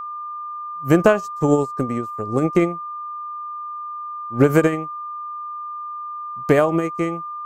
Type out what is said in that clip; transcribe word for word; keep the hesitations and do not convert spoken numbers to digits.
Vintage tools can be used for linking, riveting, bail making,